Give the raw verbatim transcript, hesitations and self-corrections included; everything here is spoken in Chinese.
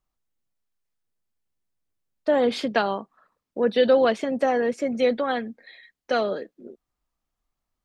对，是的，我觉得我现在的现阶段的